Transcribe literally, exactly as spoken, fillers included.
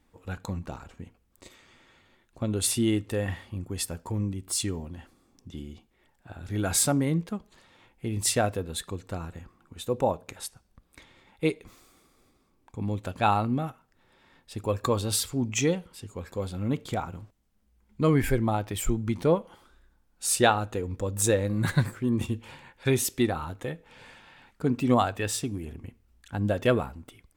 raccontarvi. Quando siete in questa condizione di uh, rilassamento, iniziate ad ascoltare questo podcast e con molta calma, se qualcosa sfugge, se qualcosa non è chiaro, non vi fermate subito, siate un po' zen, quindi respirate, continuate a seguirmi, andate avanti